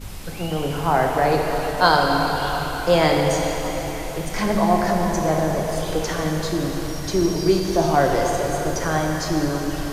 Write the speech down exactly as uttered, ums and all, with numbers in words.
working really hard, right? Um, and it's kind of all coming together. It's the time to, to reap the harvest. It's the time to